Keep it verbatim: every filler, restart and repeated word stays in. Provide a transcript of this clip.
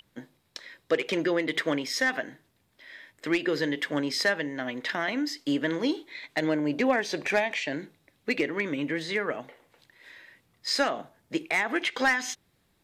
but it can go into twenty-seven. three goes into twenty-seven nine times evenly, and when we do our subtraction, we get a remainder zero. So, the average class